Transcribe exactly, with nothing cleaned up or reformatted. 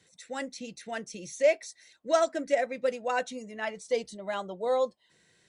twenty twenty-six. Welcome to everybody watching in the United States and around the world.